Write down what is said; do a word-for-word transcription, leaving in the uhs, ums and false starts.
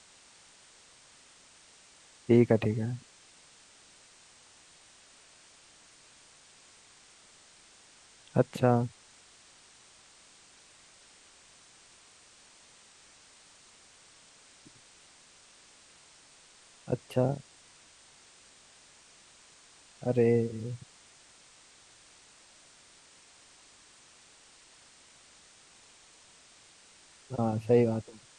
ठीक है ठीक है। अच्छा। अच्छा। अरे। हाँ सही बात है।